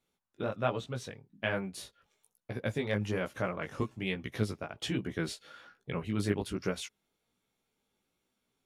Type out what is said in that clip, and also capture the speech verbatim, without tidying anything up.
that that was missing. And I, I think M J F kind of like hooked me in because of that too, because you know he was able to address